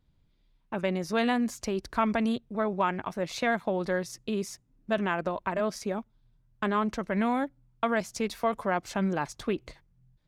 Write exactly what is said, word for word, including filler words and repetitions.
A Venezuelan state company where one of the shareholders is Bernardo Arocio, an entrepreneur arrested for corruption last week.